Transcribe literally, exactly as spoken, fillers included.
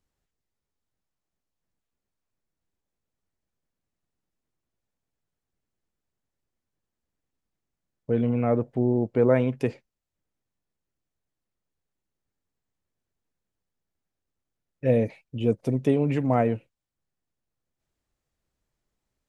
Foi eliminado por, pela Inter. É, dia trinta e um de maio.